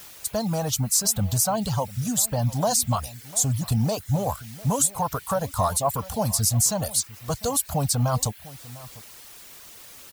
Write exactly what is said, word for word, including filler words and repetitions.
Spend management system designed to help you spend less money so you can make more. Most corporate credit cards offer points as incentives, but those points amount to